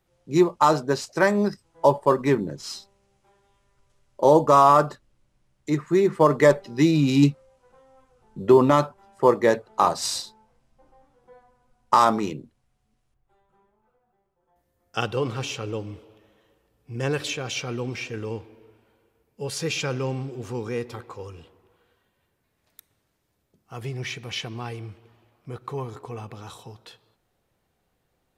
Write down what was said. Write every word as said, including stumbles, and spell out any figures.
give us the strength of forgiveness. O God, if we forget Thee, do not forget us. Amen. אדון השלום, מלך שהשלום שלו, עושה שלום ובורא את הכל. אבינו שבשמיים, מקור כל הברכות.